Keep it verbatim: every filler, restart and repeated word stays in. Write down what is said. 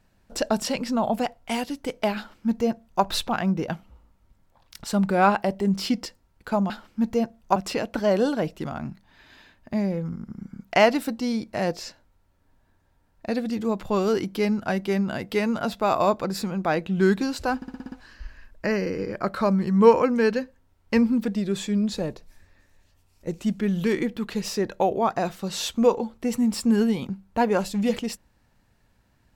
Og tænk sådan over, hvad er det, det er med den opsparing der, som gør, at den tit kommer med den op til at drille rigtig mange. Øhm, er det fordi, at er det fordi, du har prøvet igen og igen og igen at spare op, og det simpelthen bare ikke lykkedes dig øh, at komme i mål med det? Enten fordi du synes, at, at de beløb, du kan sætte over, er for små. Det er sådan en snedig en. Der er vi også virkelig